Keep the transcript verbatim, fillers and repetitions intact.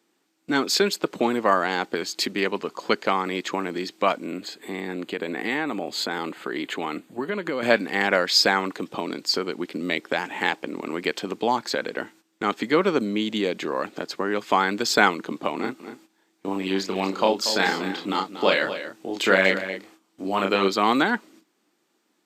Now, since the point of our app is to be able to click on each one of these buttons and get an animal sound for each one, we're going to go ahead and add our sound component so that we can make that happen when we get to the blocks editor. Now, if you go to the media drawer, that's where you'll find the sound component. You want to use the one called sound, not player. We'll drag one of those on there.